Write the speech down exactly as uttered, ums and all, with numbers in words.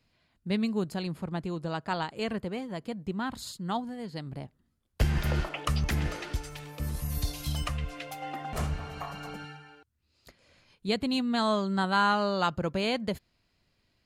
Benvinguts a l'informatiu de la Cala R T V d'aquest dimarts nou de desembre. Ja tenim el Nadal a propet. De